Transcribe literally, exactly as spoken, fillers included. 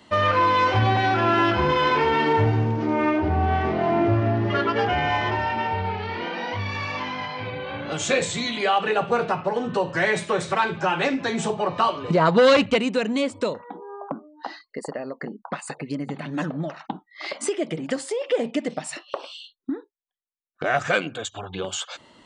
Cecilia, abre la puerta pronto, que esto es francamente insoportable. Ya voy, querido Ernesto. ¿Qué será lo que le pasa que viene de tan mal humor? Sigue, querido, sigue. ¿Qué te pasa? ¿Mm? ¡Qué gentes, por Dios!